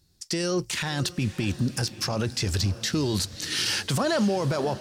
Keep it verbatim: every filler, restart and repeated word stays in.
still can't be beaten as productivity tools. To find out more about what